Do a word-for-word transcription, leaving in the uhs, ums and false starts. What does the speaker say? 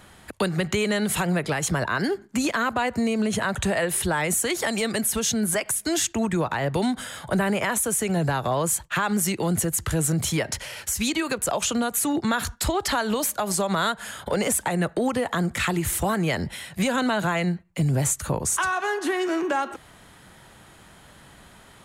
Und mit denen fangen wir gleich mal an. Die arbeiten nämlich aktuell fleißig an ihrem inzwischen sechsten Studioalbum und eine erste Single daraus haben sie uns jetzt präsentiert. Das Video gibt's auch schon dazu, macht total Lust auf Sommer und ist eine Ode an Kalifornien. Wir hören mal rein in West Coast.